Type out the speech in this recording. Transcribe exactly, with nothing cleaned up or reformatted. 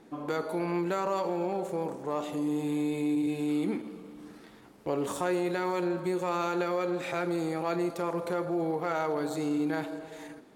ربكم لرؤوف رحيم والخيل والبغال والحمير لتركبوها وزينة